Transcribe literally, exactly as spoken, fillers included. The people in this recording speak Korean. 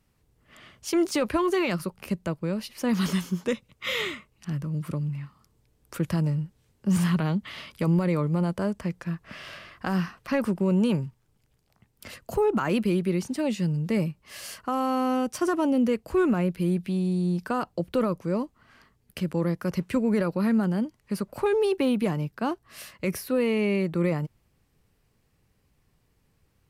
심지어 평생을 약속했다고요? 십사 일 만났는데. 아, 너무 부럽네요. 불타는 사랑. 연말이 얼마나 따뜻할까. 아, 팔구구오님. 콜 마이 베이비를 신청해 주셨는데 아, 찾아봤는데 콜 마이 베이비가 없더라고요. 이렇게 뭐랄까 대표곡이라고 할 만한. 그래서 콜미 베이비 아닐까? 엑소의 노래 아닐까?